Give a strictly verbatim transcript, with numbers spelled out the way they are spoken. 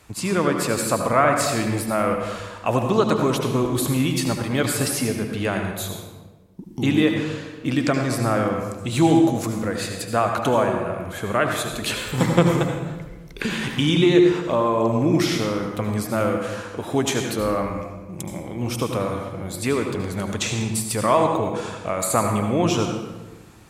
монтировать, собрать, не знаю. А вот было такое, чтобы усмирить, например, соседа-пьяницу? Или, или там, не знаю, елку выбросить? Да, актуально. Февраль все-таки. Или э, муж, там, не знаю, хочет э, ну, что-то сделать, там, не знаю, починить стиралку, э, сам не может.